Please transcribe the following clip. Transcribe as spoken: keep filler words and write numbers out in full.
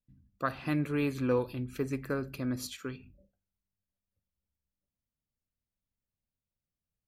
by Henry's law in physical chemistry.